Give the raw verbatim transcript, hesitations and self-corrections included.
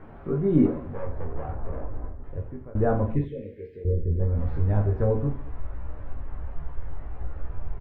Oddio, un bel trovato. E qui parliamo, chi sono queste che vengono segnate? Siamo tutti